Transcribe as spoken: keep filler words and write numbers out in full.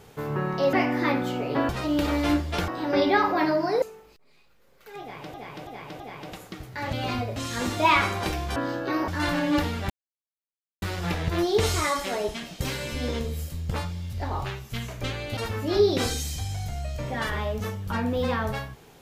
is our country, and, and we don't want to lose. Hi guys, guys, guys, guys, and I'm back, and um, we have like these dolls. These guys are made out of